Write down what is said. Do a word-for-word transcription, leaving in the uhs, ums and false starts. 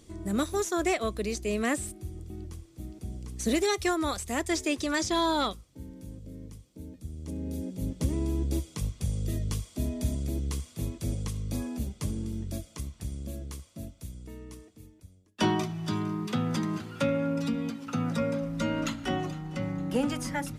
生放送でお送りしています。それでは今日もスタートしていきましょう。現実発